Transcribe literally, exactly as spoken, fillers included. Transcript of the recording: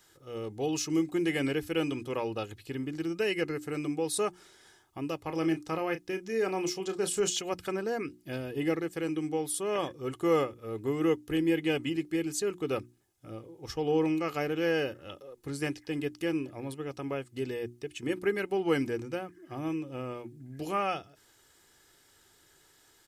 болушу мүмкүн деген референдум тууралуу дагы пикирин билдирди да. Эгер референдум болсо анда парламент тарабайт деди. Анан ушул жерде сөз чыгып аткан эле, эгер референдум болсо өлкө көбүрөөк премьерге бийлик берилсе өлкөдө, ошол орунга кайра эле президенттиктен кеткен Алмазбек Атамбаев келет депчи. Мен премьер болбойм деди да. Анан буга